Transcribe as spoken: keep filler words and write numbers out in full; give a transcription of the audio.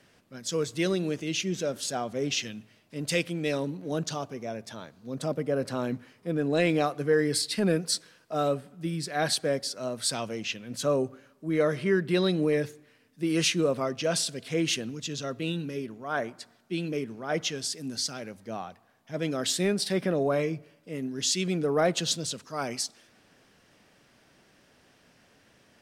Right? So it's dealing with issues of salvation and taking them one topic at a time, one topic at a time, and then laying out the various tenets of these aspects of salvation. And so we are here dealing with the issue of our justification, which is our being made right, being made righteous in the sight of God, having our sins taken away and receiving the righteousness of Christ.